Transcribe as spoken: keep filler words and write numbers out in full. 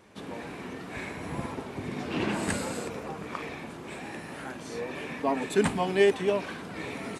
Da haben wir Zündmagnet hier.